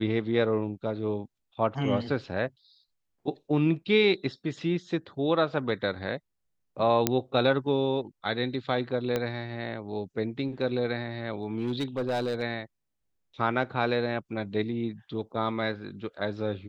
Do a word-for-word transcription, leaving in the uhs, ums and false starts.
Behaviour और उनका जो थॉट हम्म। प्रोसेस है वो उनके स्पीसीज से थोड़ा सा बेटर है। अ, वो कलर को आइडेंटिफाई कर ले रहे हैं, वो पेंटिंग कर ले रहे हैं, वो म्यूजिक बजा ले रहे हैं, खाना खा ले रहे हैं, अपना डेली जो काम एज जो एज अ